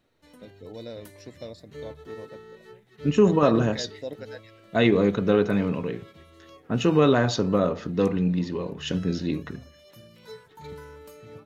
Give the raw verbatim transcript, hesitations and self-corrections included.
ولا بتشوفها مثلا بتلعب كوره ولا نشوف بقى اللي كانت هيحصل. درجه ثانيه؟ ايوه ايوه كانت درجه تانية من قريب. هنشوف بقى اللي هيحصل بقى في الدوري الانجليزي بقى والشامبيونز ليج وكده.